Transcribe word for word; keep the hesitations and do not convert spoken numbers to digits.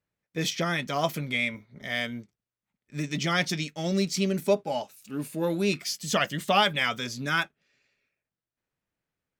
this Giant Dolphin game, and the, the Giants are the only team in football through four weeks, sorry, through five now, that's not